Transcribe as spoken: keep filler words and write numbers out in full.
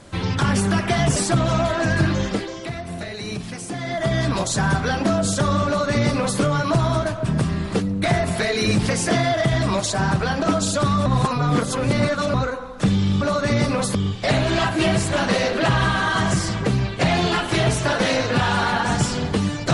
Hasta que el sol, qué felices seremos hablando solo de nuestro amor. Qué felices seremos hablando solo lo de nuestro. En la fiesta de Blas.